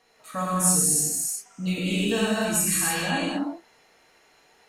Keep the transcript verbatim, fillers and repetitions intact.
Provinces: Nueva Vizcaya,